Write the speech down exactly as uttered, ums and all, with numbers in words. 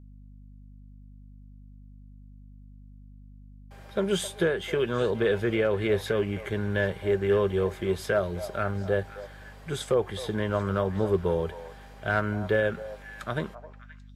So I'm just uh, shooting a little bit of video here so you can uh, hear the audio for yourselves, and uh, just focusing in on an old motherboard, and uh, I think